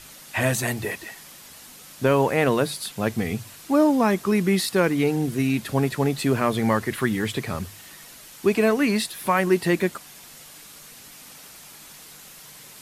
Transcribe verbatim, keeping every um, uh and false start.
has ended. Though analysts, like me, will likely be studying the twenty twenty-two housing market for years to come, we can at least finally take a